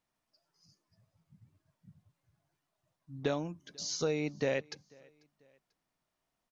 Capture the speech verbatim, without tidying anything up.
Don't say that.